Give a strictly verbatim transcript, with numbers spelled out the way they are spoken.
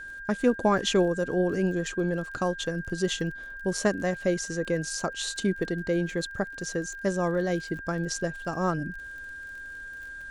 I feel quite sure that all English women of culture and position will set their faces against such stupid and dangerous practices as are related by Miss Leffler Arnhem.